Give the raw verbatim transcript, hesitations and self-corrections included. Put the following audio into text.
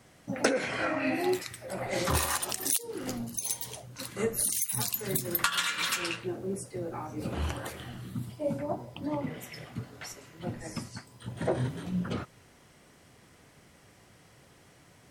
It's after the you can at least do an audio recording. Okay, what? No. Okay.